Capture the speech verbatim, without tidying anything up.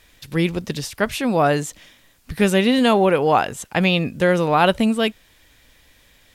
read what the description was because I didn't know what it was. I mean, there's a lot of things like